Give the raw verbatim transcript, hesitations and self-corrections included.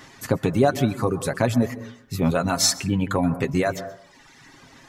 Pediatrii i chorób zakaźnych związana z kliniką pediatrii.